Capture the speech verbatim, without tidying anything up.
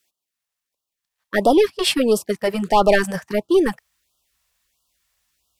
Одолев еще несколько винтообразных тропинок,